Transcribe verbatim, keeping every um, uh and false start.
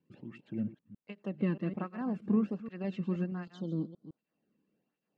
слушателям. Это пятая программа. В прошлых передачах уже начали